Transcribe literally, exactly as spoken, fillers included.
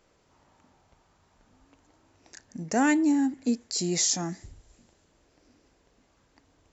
даня и тиша